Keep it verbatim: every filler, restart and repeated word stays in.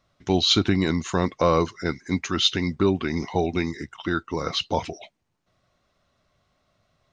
People sitting in front of an interesting building holding a clear glass bottle.